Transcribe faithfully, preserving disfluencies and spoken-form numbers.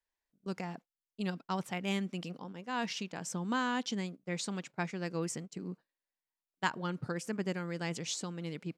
look at, you know, outside in thinking, oh my gosh, she does so much. And then there's so much pressure that goes into that one person, but they don't realize there's so many other people